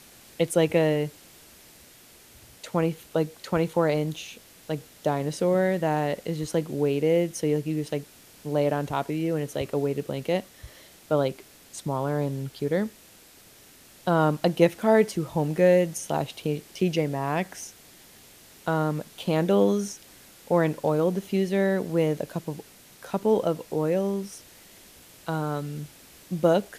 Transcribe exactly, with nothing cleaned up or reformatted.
It's like a twenty like twenty-four inch like dinosaur that is just like weighted, so you like you just like lay it on top of you and it's like a weighted blanket, but like smaller and cuter. Um, a gift card to HomeGoods slash T J Maxx, um, candles, or an oil diffuser with a couple couple of oils, um, book